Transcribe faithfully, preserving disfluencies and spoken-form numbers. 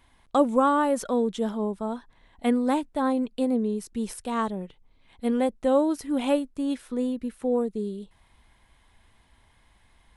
Arise, O Jehovah, and let thine enemies be scattered, and let those who hate thee flee before thee.